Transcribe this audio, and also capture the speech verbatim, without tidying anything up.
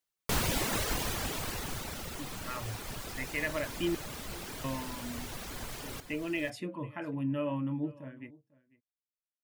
Ah, sé que era para Steam. Tengo negación con Halloween, no, no me gusta.